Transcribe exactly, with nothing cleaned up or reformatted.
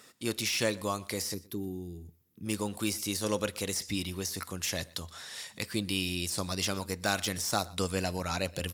io ti scelgo anche se tu mi conquisti solo perché respiri, questo è il concetto. E quindi, insomma, diciamo che Dargen sa dove lavorare per